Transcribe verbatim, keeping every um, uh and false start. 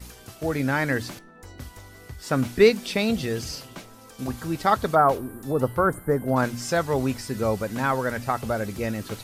forty-niners. Some big changes. We, we talked about well, the first big one several weeks ago, but now we're going to talk about it again in totality.